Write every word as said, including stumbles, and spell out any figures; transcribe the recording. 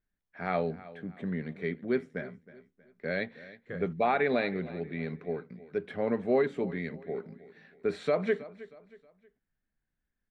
how to communicate with them. Okay? Okay. The body language will be important. The tone of voice will be important. The subject